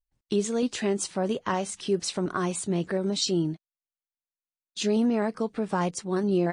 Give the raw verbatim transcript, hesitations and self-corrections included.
Easily transfer the ice cubes from Ice Maker machine. Dream Miracle provides one year